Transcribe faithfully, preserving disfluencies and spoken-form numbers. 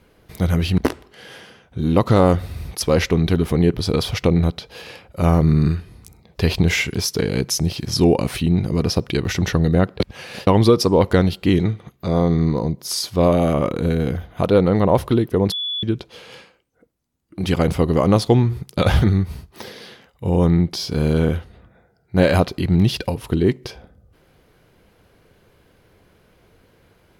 Dann habe ich ihm locker zwei Stunden telefoniert, bis er das verstanden hat. Ähm, technisch ist er ja jetzt nicht so affin, aber das habt ihr ja bestimmt schon gemerkt. Darum soll es aber auch gar nicht gehen. Ähm, und zwar äh, hat er dann irgendwann aufgelegt, wir haben uns verabschiedet. Die Reihenfolge war andersrum. Ähm, und äh, naja, er hat eben nicht aufgelegt.